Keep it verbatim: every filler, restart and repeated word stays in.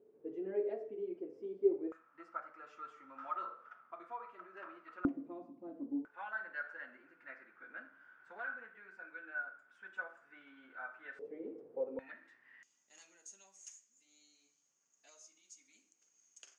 the generic S P D you can see here with this particular Shure Streamer model. But before we can do that, we need to turn off the power supply for both the power line adapter and the interconnected equipment. So what I'm going to do is I'm going to switch off the uh, P S three for the moment, and I'm going to turn off the L C D T V.